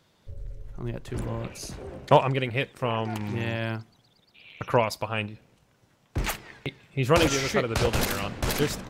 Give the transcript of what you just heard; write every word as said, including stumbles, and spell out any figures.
Only got two bullets. Oh, I'm getting hit from yeah across behind you. He, he's running oh, to the other shit. side of the building you're on. There's